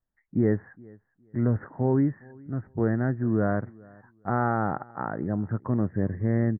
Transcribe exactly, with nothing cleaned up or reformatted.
y es los hobbies nos pueden ayudar a, a, digamos, a conocer gente,